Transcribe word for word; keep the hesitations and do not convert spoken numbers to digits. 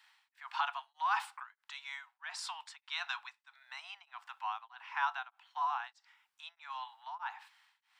If you're part of a life group, do you wrestle together with the meaning of the Bible and how that applies in your life?